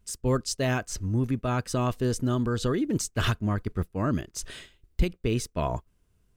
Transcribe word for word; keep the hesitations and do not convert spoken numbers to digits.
sports stats, movie box office numbers, or even stock market performance. Take baseball.